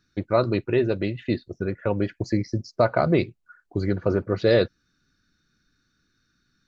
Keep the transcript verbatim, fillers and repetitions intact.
entrar numa empresa é bem difícil. Você tem que realmente conseguir se destacar bem, conseguindo fazer projetos.